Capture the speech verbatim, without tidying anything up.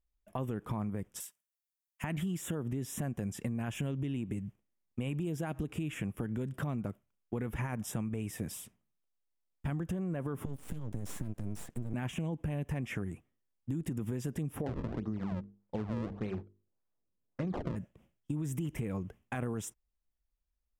other convicts. Had he served his sentence in National Bilibid, maybe his application for good conduct would have had some basis. Pemberton never fulfilled his sentence in the National Penitentiary due to the visiting force agreement or rule. Instead, he was detailed at a rest-